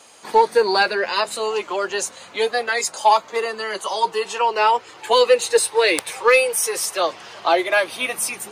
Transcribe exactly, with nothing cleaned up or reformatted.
Quilted leather, absolutely gorgeous. You have that nice cockpit in there. It's all digital now. twelve inch display, train system. Uh, you're gonna have heated seats